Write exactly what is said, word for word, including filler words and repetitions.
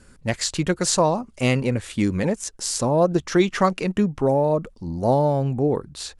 Next, he took a saw and in a few minutes sawed the tree trunk into broad, long boards.